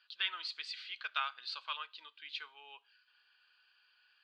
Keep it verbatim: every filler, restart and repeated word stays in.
Que daí não especifica, tá? Eles só falam aqui no tweet, eu vou